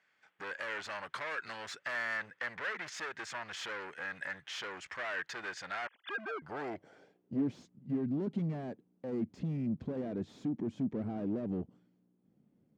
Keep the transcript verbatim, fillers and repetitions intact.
the Arizona Cardinals. And and Brady said this on the show and, and shows prior to this, and I agree. You're you're looking at a team play at a super, super high level.